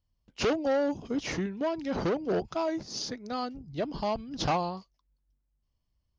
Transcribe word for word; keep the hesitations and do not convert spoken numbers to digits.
早我去荃灣嘅享和街食晏飲下午茶